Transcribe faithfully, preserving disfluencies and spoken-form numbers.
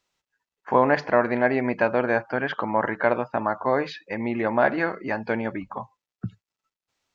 Fue un extraordinario imitador de actores como Ricardo Zamacois, Emilio Mario y Antonio Vico.